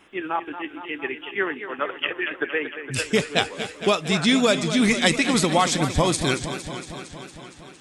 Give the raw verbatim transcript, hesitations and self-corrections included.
in an opposition candidate cheering for another candidate debate. Yeah. Well, did you? Uh, did you? I think it was the Washington Post.